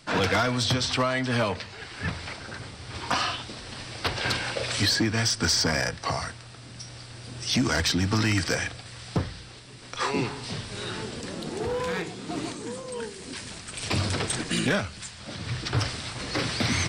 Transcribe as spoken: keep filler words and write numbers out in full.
Look, I was just trying to help. You see, that's the sad part. You actually believe that. Yeah.